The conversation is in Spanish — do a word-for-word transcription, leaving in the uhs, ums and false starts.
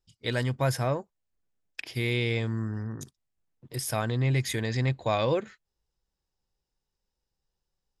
el año pasado que mm, estaban en elecciones en Ecuador